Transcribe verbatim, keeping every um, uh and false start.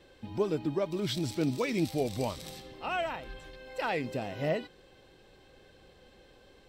Bullet, the revolution has been waiting for one. All right, time to head.